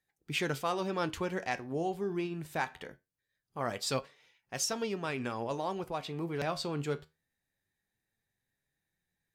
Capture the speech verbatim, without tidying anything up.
Be sure to follow him on Twitter at Wolverine Factor. Alright, so as some of you might know, along with watching movies, I also enjoy